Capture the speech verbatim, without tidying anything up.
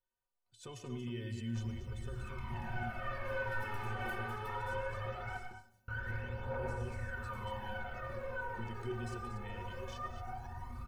Social media is usually for certain. There's a moment where the goodness of humanity will shine.